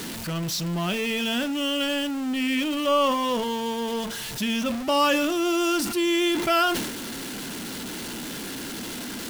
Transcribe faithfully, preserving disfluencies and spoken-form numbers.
Come smiling low to the bayous deep and